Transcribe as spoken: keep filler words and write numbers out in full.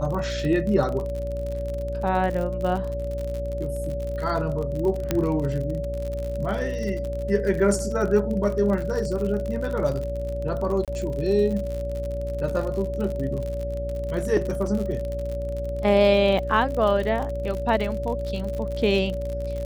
tava cheia de água. Caramba. Eu fui, caramba, loucura hoje, viu? Mas, graças a Deus, quando bateu umas dez horas, já tinha melhorado. Já parou de chover, já tava tudo tranquilo. Mas e aí, tá fazendo o quê? É, agora eu parei um pouquinho, porque